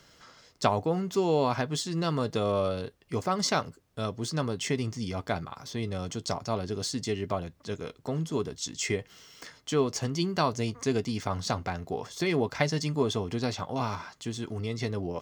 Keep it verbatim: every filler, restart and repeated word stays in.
找工作还不是那么的有方向，呃，不是那么确定自己要干嘛，所以呢，就找到了这个世界日报的这个工作的职缺，就曾经到这这个地方上班过。所以我开车经过的时候，我就在想，哇，就是五年前的我